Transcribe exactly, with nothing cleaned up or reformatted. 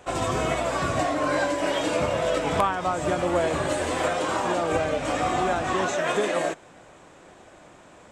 The fire about to get underway. We got to get some video.